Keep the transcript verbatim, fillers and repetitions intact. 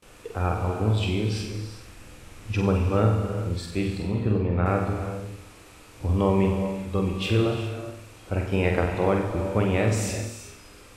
há alguns dias de uma irmã, um espírito muito iluminado, por nome Domitila, para quem é católico e conhece